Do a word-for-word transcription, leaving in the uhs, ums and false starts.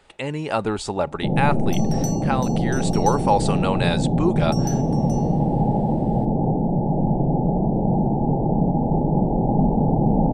any other celebrity athlete. Kyle Giersdorf, also known as Booga,